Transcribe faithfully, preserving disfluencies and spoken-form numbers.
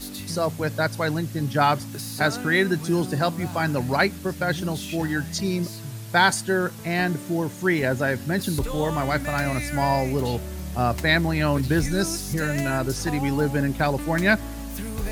yourself with. That's why LinkedIn Jobs has created the tools to help you find the right professionals for your team faster and for free. As I've mentioned before, my wife and I own a small little uh, family-owned business here in uh, the city we live in in California.